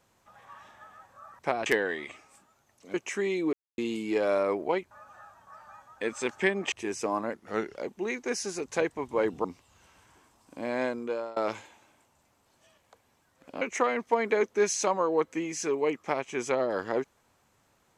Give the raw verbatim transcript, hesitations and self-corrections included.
Pot cherry. A tree with the uh, white. It's a pinches on it. I believe this is a type of viburnum. And uh, I'll try and find out this summer what these uh, white patches are. I've